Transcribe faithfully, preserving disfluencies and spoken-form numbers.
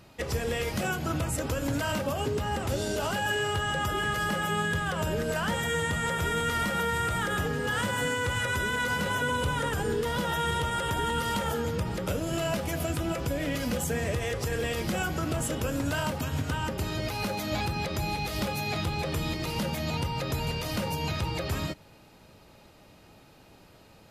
चलेगा तो बस बल्ला बोला अल्लाह अल्लाह अल्लाह के फजल करम से चलेगा तो बस बल्ला बल्ला।